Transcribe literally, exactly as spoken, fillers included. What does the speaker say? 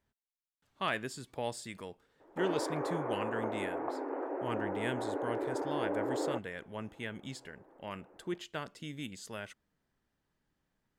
Hi, this is Paul Siegel. You're listening to Wandering D Ms. Wandering D Ms is broadcast live every Sunday at one p.m. Eastern on twitch dot t v slash